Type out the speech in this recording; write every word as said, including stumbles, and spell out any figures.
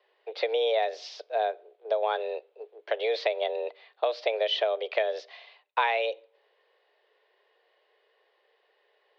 to me as uh, the one producing and hosting the show, because I